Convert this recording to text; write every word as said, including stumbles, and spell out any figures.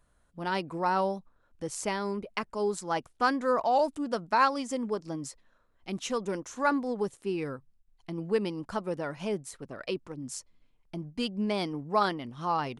When I growl, the sound echoes like thunder all through the valleys and woodlands, and children tremble with fear, and women cover their heads with their aprons, and big men run and hide.